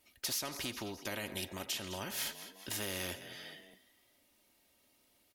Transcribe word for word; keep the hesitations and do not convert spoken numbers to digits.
to some people, they don't need much in life. They're